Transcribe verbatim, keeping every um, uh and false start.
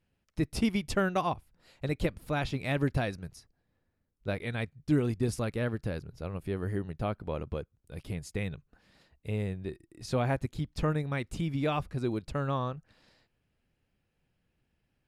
The T V turned off, and it kept flashing advertisements. Like, and I really dislike advertisements. I don't know if you ever hear me talk about it, but I can't stand them. And so I had to keep turning my T V off because it would turn on.